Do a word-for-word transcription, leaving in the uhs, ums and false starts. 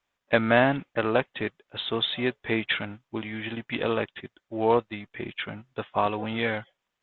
A man elected associate patron will usually be elected worthy patron the following year.